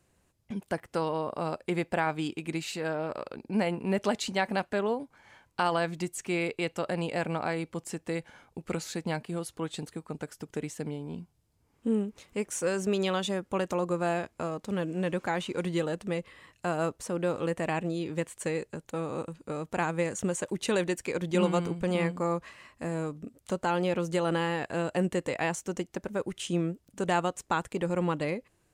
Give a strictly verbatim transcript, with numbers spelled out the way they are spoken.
tak to uh, i vypráví, i když uh, ne, netlačí nějak na pilu, ale vždycky je to Annie Ernaux a její pocity uprostřed nějakého společenského kontextu, který se mění. Hmm. Jak jsi zmínila, že politologové uh, to ne- nedokáží oddělit, my uh, pseudoliterární vědci to uh, právě jsme se učili vždycky oddělovat hmm. úplně hmm. jako uh, totálně rozdělené uh, entity a já se to teď teprve učím to dávat zpátky dohromady.